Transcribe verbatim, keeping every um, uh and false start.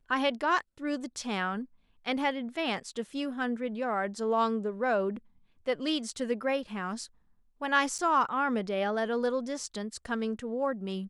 I had got through the town and had advanced a few hundred yards along the road that leads to the great house when I saw Armadale at a little distance coming toward me.